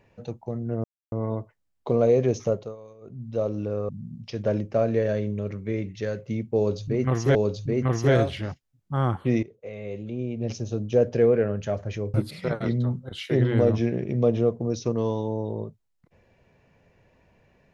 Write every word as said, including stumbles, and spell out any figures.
con, uh, con l'aereo è stato dal, cioè dall'Italia in Norvegia, tipo Svezia Norve- o Svezia. Norvegia. Ah, Sì, e lì nel senso già tre ore non ce la facevo eh, più. certo, Im- e ci credo. immagino, immagino come sono